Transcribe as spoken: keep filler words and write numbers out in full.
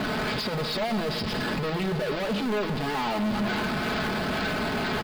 So the psalmist believed that what he wrote down